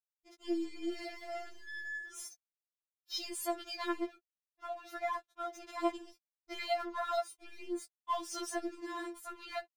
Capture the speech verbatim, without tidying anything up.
She is seventy-nine. No one forgot twenty twenty. The A M L experience. Also seventy-nine. Something